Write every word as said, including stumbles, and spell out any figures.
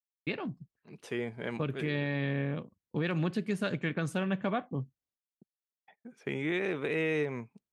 vieron. Sí, eh, porque eh, hubieron muchos que, que alcanzaron a escapar, pues. Sí, eh,